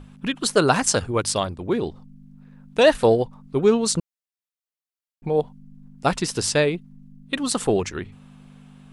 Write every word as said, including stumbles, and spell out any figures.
but it was the latter who had signed the will. Therefore, the will was no more. That is to say, it was a forgery.